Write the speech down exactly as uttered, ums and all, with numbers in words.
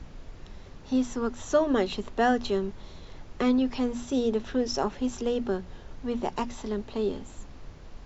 He's worked so much with Belgium, and you can see the fruits of his labour with the excellent players.